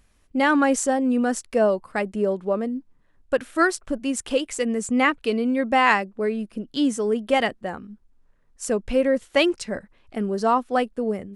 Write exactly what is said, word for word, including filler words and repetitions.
"Now, my son, you must go," cried the old woman. "But first put these cakes and this napkin in your bag, where you can easily get at them." So Peter thanked her and was off like the wind.